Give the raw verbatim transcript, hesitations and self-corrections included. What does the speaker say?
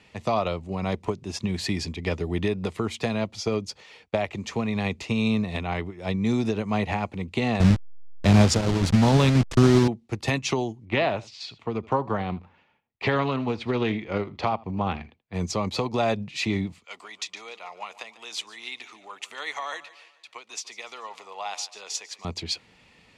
I thought of when I put this new season together. We did the first ten episodes back in twenty nineteen, and I, I knew that it might happen again. And as I was mulling through potential guests for the program, Carolyn was really uh, top of mind. And so I'm so glad she agreed to do it. I want to thank Liz Reed, who worked very hard to put this together over the last uh, six months or so.